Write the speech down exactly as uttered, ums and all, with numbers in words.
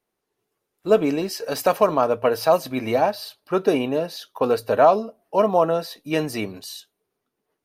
La bilis està formada per sals biliars, proteïnes, colesterol, hormones i enzims.